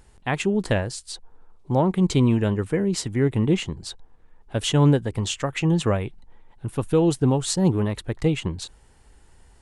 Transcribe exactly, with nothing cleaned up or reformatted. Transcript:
Actual tests, long continued under very severe conditions, have shown that the construction is right and fulfills the most sanguine expectations.